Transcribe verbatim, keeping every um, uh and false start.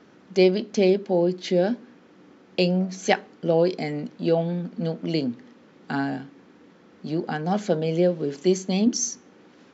David Tay Poey Cher, Eng Siak Loy and Yong Nyuk Lin. Uh, you are not familiar with these names?